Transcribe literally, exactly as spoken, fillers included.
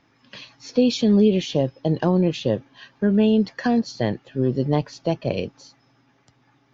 Station leadership and ownership remained constant through the next decades.